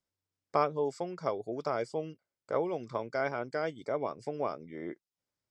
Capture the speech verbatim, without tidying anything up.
八號風球好大風，九龍塘界限街依家橫風橫雨